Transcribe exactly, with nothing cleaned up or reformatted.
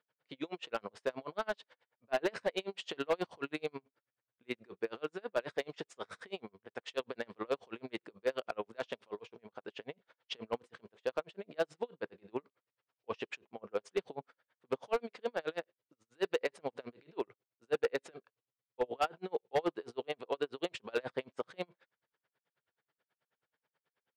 הקיום שלנו עושה המון רעש, בעלי חיים שלא יכולים להתגבר על זה, בעלי חיים שצריכים לתקשר ביניהם ולא יכולים להתגבר על העובדה שהם כבר לא שומעים אחד לשני, שהם לא מצליחים לתקשר אחד לשני, יעזבו את בית הגידול, או שפשוט מאוד לא יצליחו, ובכל המקרים האלה זה בעצם אובדן בגידול, זה בעצם הורדנו עוד אזורים ועוד אזורים שבעלי החיים צריכים